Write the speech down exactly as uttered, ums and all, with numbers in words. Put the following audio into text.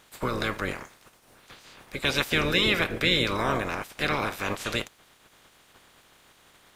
equilibrium. Because if you leave it be long enough, it'll eventually